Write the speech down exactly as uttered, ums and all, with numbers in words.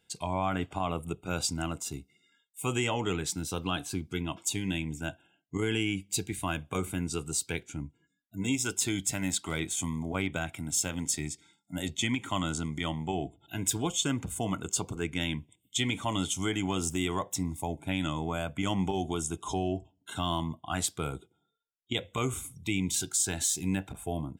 or are they part of the personality? For the older listeners, I'd like to bring up two names that really typify both ends of the spectrum. And these are two tennis greats from way back in the seventies, and that is Jimmy Connors and Bjorn Borg. And to watch them perform at the top of their game, Jimmy Connors really was the erupting volcano, where Bjorn Borg was the cool, calm iceberg. Yet both deemed success in their performance.